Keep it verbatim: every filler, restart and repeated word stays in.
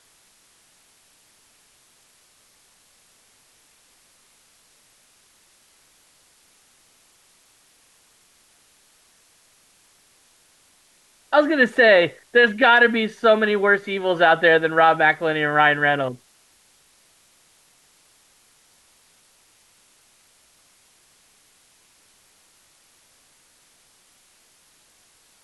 I was gonna say, there's got to be so many worse evils out there than Rob McElhenney and Ryan Reynolds.